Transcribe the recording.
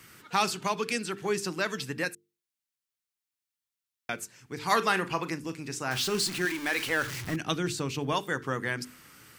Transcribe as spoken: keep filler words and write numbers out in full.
House Republicans are poised to leverage the debt cuts, with hardline Republicans looking to slash Social Security, Medicare, and other social welfare programs.